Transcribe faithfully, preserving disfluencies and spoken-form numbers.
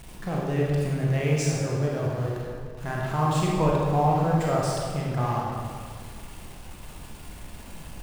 God lived in the days of her widowhood, and how she put all her trust in God.